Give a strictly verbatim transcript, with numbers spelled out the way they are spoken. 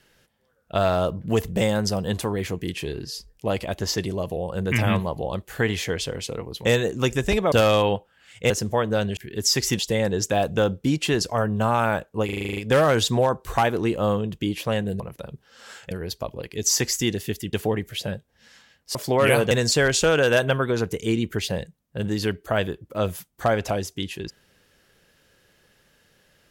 uh, with bans on interracial beaches, like at the city level and the mm-hmm. town level. I'm pretty sure Sarasota was one. And like the thing about so it's important to understand, it's sixty to understand is that the beaches are not like, there is more privately owned beach land than one of them. There is public. It's sixty to fifty to forty percent. So Florida yeah. and in Sarasota, that number goes up to eighty percent. And these are private of privatized beaches.